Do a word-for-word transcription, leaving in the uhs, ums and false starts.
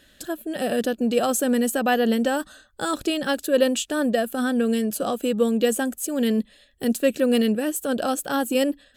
Treffen erörterten die Außenminister beider Länder auch den aktuellen Stand der Verhandlungen zur Aufhebung der Sanktionen, Entwicklungen in West- und Ostasien